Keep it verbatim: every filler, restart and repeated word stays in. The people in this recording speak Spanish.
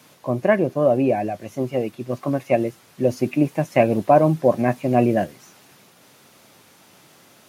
Contrario todavía a la presencia de equipos comerciales, los ciclistas se agruparon por nacionalidades.